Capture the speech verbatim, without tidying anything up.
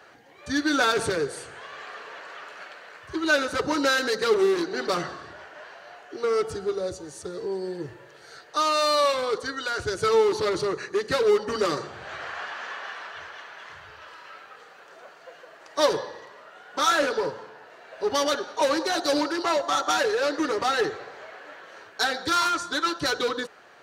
T V license. T V license. I put nine make away. Remember? No T V license. Oh, oh, T V license. Oh, sorry, sorry. It can't do now. Oh, buy him. Oh, oh, he can't go do now. Buy, buy, and do now. Buy. And girls, they don't care. They